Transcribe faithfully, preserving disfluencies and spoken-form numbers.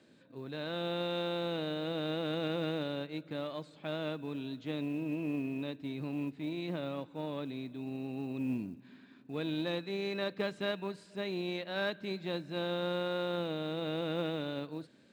أولئك أصحاب الجنة هم فيها خالدون والذين كسبوا السيئات جزاء